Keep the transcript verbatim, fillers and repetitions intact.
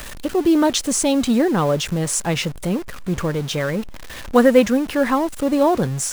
"It will be much the same to your knowledge, miss, I should think," retorted Jerry, "whether they drink your health or the old un's.